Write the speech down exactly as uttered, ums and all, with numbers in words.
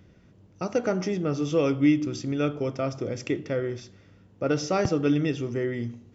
other countries must also agree to similar quotas to escape tariffs but the size of the limits will vary